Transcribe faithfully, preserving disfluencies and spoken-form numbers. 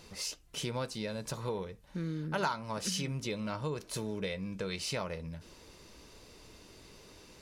气毛质安尼足好诶。嗯。啊，人吼心情若好，自然就会少年啦。